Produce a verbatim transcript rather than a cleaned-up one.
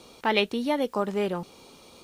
Paletilla de cordero.